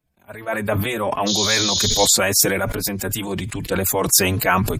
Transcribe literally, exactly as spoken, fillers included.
arrivare davvero a un governo che possa essere rappresentativo di tutte le forze in campo e